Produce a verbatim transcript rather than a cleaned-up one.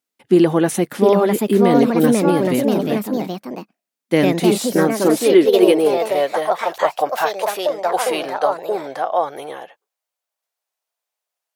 ville hålla sig kvar, ville hålla sig kvar i människornas, i människornas medvetande. medvetande. Den, Den tystnad som slutligen inträdde och kompakt och fylld av onda aningar.